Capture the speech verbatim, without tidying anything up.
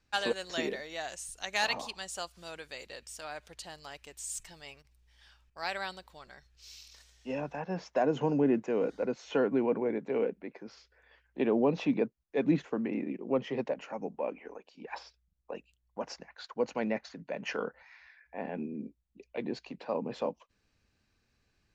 rather than See later. Yes, I got to keep Oh, myself motivated, so I pretend like it's coming right around the corner. yeah, that is that is one way to do it. That is certainly one way to do it because, you know, once you get, at least for me, you know, once you hit that travel bug, you're like, yes, like what's next? What's my next adventure? And I just keep telling myself,